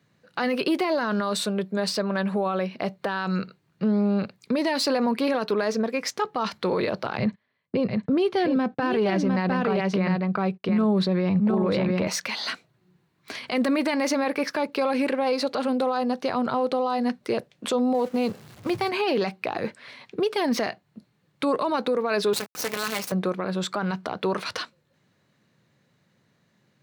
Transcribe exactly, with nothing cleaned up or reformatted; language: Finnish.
ainakin itsellä on noussut nyt myös semmoinen huoli, että mm, mitä jos sille mun kihlatulle esimerkiksi tapahtuu jotain, niin miten mä pärjäisin, miten mä näiden, pärjäisin kaikkien näiden kaikkien nousevien kulujen nousevien. keskellä? Entä miten esimerkiksi kaikki, joilla on hirveän isot asuntolainat ja on autolainat ja sun muut, niin miten heille käy? Miten se tur- oma turvallisuus sekä läheisten turvallisuus kannattaa turvata?